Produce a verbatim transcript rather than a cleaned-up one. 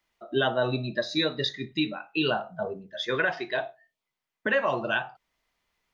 la delimitació descriptiva i la delimitació gràfica, prevaldrà